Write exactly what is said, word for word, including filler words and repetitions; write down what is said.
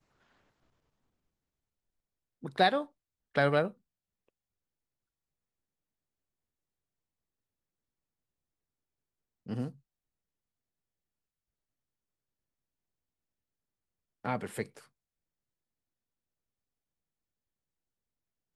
Claro, claro, claro. Ujú. Ah, perfecto.